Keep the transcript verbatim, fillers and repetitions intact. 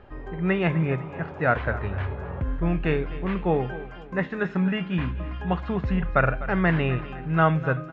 एक नई अहमियत इख्तियार कर गई, क्योंकि उनको नेशनल असम्बली की मखसूस सीट पर एम एन ए नामजद